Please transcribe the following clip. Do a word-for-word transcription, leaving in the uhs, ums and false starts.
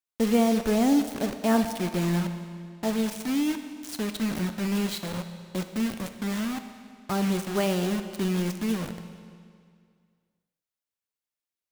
The Van Brandts of Amsterdam have received certain information that he is now on his way to New Zealand.